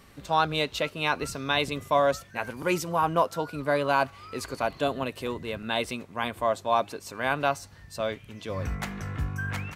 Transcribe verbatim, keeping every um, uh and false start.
time here checking out this amazing forest. Now the reason why I'm not talking very loud is because I don't want to kill the amazing rainforest vibes that surround us, so enjoy.